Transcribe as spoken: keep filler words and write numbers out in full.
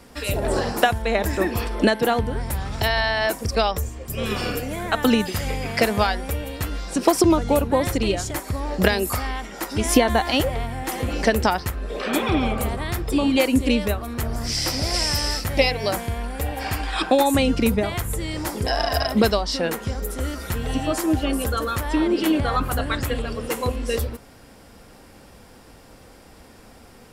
Está perto. Natural de? Uh, Portugal. Apelido? Carvalho. Se fosse uma cor, qual seria? Branco. Viciada em? Cantar. Hum, uma mulher incrível. Pérola. Um homem incrível. Uh, badocha. Se fosse um gênio da lâmpada, se um gênio da lâmpada aparecesse a você, qual desejo?